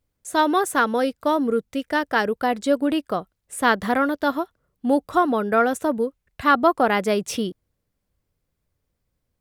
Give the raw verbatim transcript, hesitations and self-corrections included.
ସମସାମୟିକ ମୃତ୍ତିକା କାରୁକାର୍ଯ୍ୟଗୁଡ଼ିକ ସାଧାରଣତଃ ମୁଖମଣ୍ଡଳ ସବୁ ଠାବ କରାଯାଇଛି ।